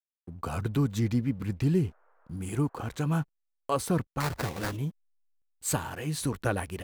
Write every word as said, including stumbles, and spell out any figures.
घट्दो जिडिपी वृद्धिले मेरो खर्चमा असर पार्छ होला नि? साह्रै सुर्ता लागिरहेछ।